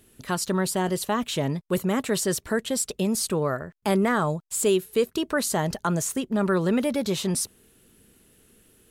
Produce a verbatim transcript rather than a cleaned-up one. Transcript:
customer satisfaction with mattresses purchased in-store. And now, save fifty percent on the Sleep Number limited edition